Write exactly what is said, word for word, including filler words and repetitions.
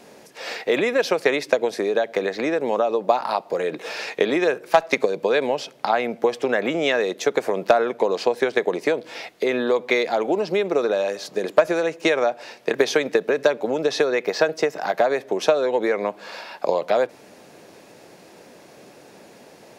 El líder socialista considera que el líder morado va a por él. El líder fáctico de Podemos ha impuesto una línea de choque frontal con los socios de coalición, en lo que algunos miembros de la, del espacio de la izquierda del P S O E interpretan como un deseo de que Sánchez acabe expulsado del gobierno o acabe